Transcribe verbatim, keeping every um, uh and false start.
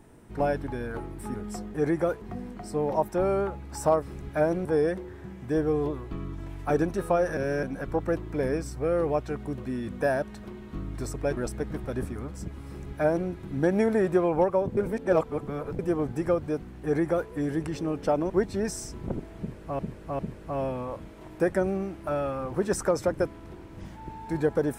apply to the fields. So after surf and they, they will identify an appropriate place where water could be tapped to supply respective paddy fields. And manually they will work out, they will dig out the irrigational channel, which is uh, uh, uh, taken, uh, which is constructed to the paddy field.